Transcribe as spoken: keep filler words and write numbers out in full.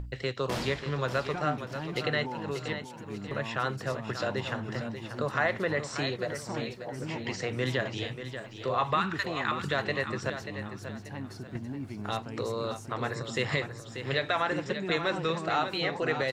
थे तो रोजिएट में मजा तो था, लेकिन आई थिंक रोजिएट थोड़ा शांत है और कुछ ज्यादा शांत है। तो हाइट में लेट्स सी अगर अपॉर्चुनिटी सही मिल जाती है तो आप बात करिए। आप तो जाते रहते सर, आप तो हमारे सबसे मुझे लगता है हमारे सबसे फेमस दोस्त आप ही हैं पूरे बैच